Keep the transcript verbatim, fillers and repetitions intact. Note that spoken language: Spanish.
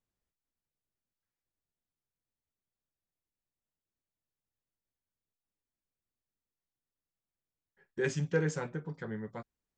Es interesante porque a mí me pasa.